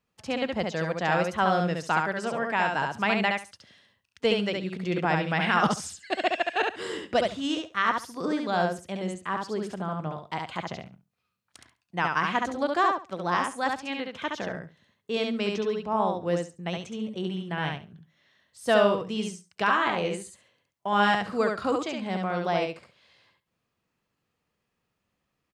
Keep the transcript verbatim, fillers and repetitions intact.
left-handed pitcher, which I always tell him if soccer doesn't work out, that's my next thing that you can do to buy me my house. But he absolutely loves and is absolutely phenomenal at catching. Now, I had to look up the last left-handed catcher in Major League Ball was nineteen eighty-nine. So these guys on, who are coaching him are like,